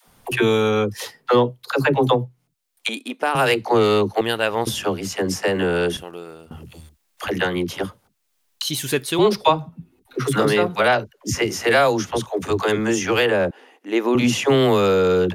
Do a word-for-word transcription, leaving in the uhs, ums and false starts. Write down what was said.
Donc, euh, non, non, très très content. Il, il part avec euh, combien d'avance sur Christiansen euh, sur le après le dernier tir? six ou sept secondes, je crois. Non, mais ça. Voilà, c'est, c'est là où je pense qu'on peut quand même mesurer la, l'évolution euh,